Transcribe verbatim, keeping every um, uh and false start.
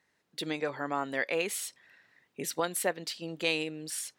Domingo Germán, their ace. He's won seventeen games.